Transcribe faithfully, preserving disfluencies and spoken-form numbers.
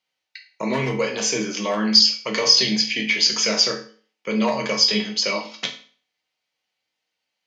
Among the witnesses is Laurence, Augustine's future successor, but not Augustine himself.